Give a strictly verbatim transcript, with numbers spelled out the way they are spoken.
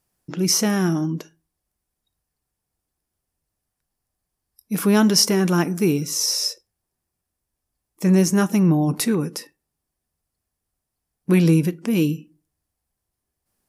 simply sound. If we understand like this, then there's nothing more to it. We leave it be.